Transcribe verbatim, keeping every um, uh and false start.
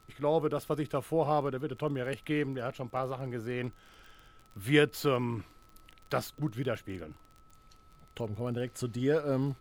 Ich glaube, das, was ich da vorhabe, da wird der Tom mir recht geben, der hat schon ein paar Sachen gesehen, wird ähm, das gut widerspiegeln. Tom, kommen wir direkt zu dir. Ähm,